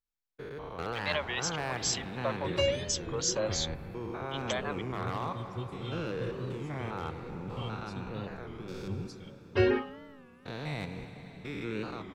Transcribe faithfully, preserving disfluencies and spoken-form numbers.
Primeira vez que o município está conduzindo esse processo internamente.